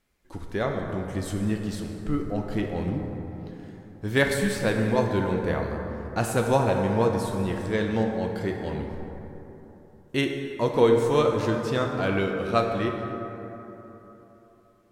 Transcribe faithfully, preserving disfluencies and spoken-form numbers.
court terme, donc les souvenirs qui sont peu ancrés en nous, versus la mémoire de long terme, à savoir la mémoire des souvenirs réellement ancrés en nous. Et encore une fois, je tiens à le rappeler,